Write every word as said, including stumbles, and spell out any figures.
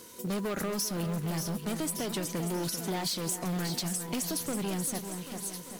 Ve borroso y nublado, ve destellos de luz, flashes o manchas. Estos podrían ser